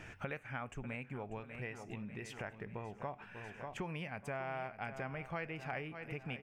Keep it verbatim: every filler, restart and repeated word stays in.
เขาเรียก how to make your workplace indestructible ก็ช่วงนี้อาจจะอาจจะไม่ค่อยได้ใช้เทคนิค